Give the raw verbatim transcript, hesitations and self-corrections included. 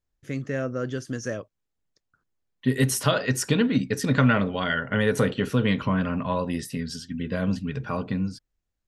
think they'll they'll just miss out? It's tough. It's gonna be. It's gonna come down to the wire. I mean, it's like you're flipping a coin on all these teams. It's gonna be them. It's gonna be the Pelicans.